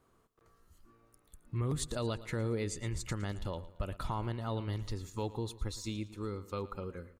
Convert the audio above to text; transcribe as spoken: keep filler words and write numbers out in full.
Most electro is instrumental, but a common element is vocals proceed through a vocoder.